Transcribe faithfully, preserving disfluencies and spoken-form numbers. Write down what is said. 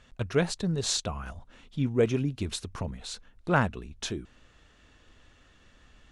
Addressed in this style, he readily gives the promise, gladly too.